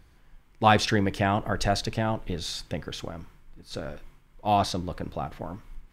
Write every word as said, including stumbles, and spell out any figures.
live stream account, our test account, is Thinkorswim. It's a awesome looking platform.